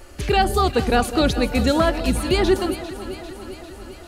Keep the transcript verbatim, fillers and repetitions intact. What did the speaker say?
Красоток, роскошный кадиллак и свежий танцевальный...